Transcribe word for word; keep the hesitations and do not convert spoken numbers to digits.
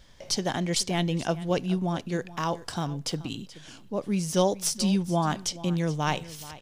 to the understanding of what you want your outcome to be. What results do you want in your life?